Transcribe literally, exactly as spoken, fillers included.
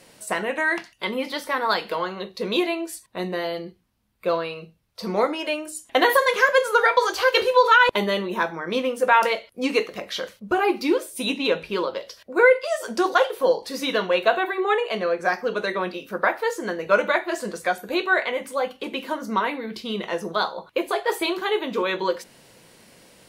senator, and he's just kind of like going to meetings and then going to more meetings, and then something happens and the rebels attack and people die, and then we have more meetings about it. You get the picture. But I do see the appeal of it, where it is delightful to see them wake up every morning and know exactly what they're going to eat for breakfast, and then they go to breakfast and discuss the paper, and it's like, it becomes my routine as well. It's like the same kind of enjoyable experience